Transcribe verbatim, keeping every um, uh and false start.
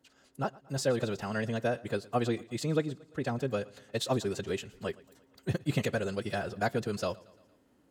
Not necessarily because of his talent or anything like that, because obviously he seems like he's pretty talented, but it's obviously the situation. Like, you can't get better than what he has. Backfield to himself.